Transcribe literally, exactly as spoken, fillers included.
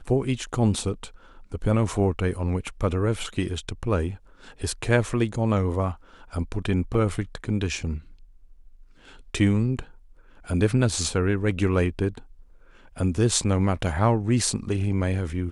For each concert, the pianoforte on which Paderewski is to play is carefully gone over and put in perfect condition, tuned, and if necessary regulated, and this no matter how recently he may have used